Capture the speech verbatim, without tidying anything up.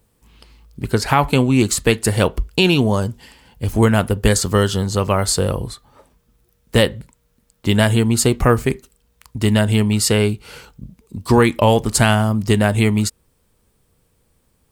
Because how can we expect to help anyone if we're not the best versions of ourselves? That did not hear me say perfect. Did not hear me say great all the time. Did not hear me